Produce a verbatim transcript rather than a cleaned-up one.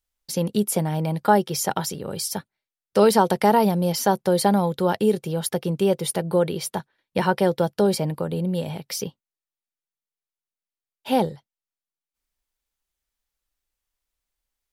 itsenäinen kaikissa asioissa. Toisaalta käräjämies saattoi sanoutua irti jostakin tietystä godista ja hakeutua toisen godin mieheksi. Hell.